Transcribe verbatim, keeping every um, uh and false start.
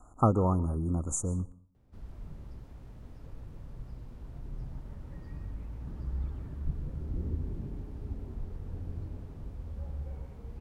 How do I know you never sing?